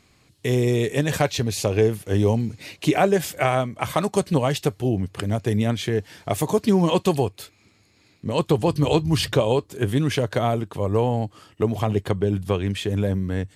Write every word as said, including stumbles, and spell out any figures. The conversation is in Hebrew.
אין אחד שמסרב היום, כי א', החנוכות נורא השתפרו מבחינת העניין שההפקות נהיו מאוד טובות. מאוד טובות, מאוד מושקעות, הבינו שהקהל כבר לא, לא מוכן לקבל דברים שאין להם